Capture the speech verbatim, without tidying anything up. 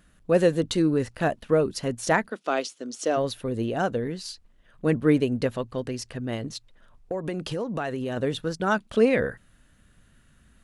whether the two with cut throats had sacrificed themselves for the others when breathing difficulties commenced, or been killed by the others, was not clear.